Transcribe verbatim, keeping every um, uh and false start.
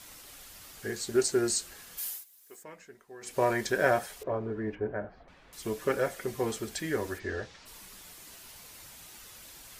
Okay, so this is the function corresponding to f on the region F. So we'll put f composed with t over here.